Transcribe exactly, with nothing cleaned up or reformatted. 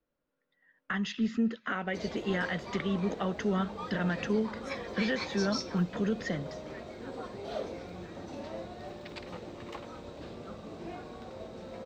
Anschließend arbeitete er als Drehbuchautor, Dramaturg, Regisseur und Produzent.